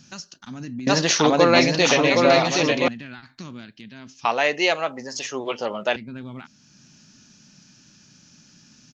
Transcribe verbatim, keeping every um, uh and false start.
Just আমাদের বিজনেসটা শুরু করার আগে কিন্তু এটা এটা রাখতে হবে আর কি, এটা ফালায় দিয়ে আমরা বিজনেসটা শুরু করতে পারবো না। তাই দেখো আবার